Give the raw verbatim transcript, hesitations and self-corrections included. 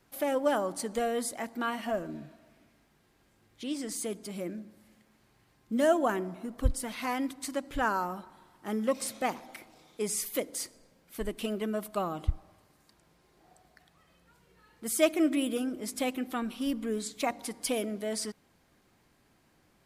farewell to those at my home." Jesus said to him, "No one who puts a hand to the plow and looks back is fit for the kingdom of God." The second reading is taken from Hebrews chapter ten, verses